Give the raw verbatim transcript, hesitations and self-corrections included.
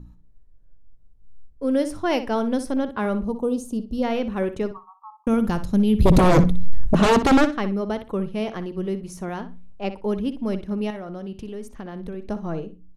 ঊনৈছ শ একাৱন্ন চনত আৰম্ভ কৰি চি পি আইয়ে ভাৰতীয় গণতন্ত্ৰৰ গাঁথনিৰ ভিতৰত ভাৰতলৈ সাম্যবাদ কঢ়িয়াই আনিবলৈ বিচৰা এক অধিক মধ্যমীয়া ৰণনীতিলৈ স্থানান্তৰিত হয়।